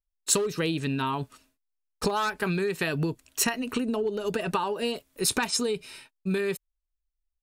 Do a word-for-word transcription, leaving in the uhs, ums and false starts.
So is Raven now. Clark and Murphy will technically know a little bit about it, especially Murphy.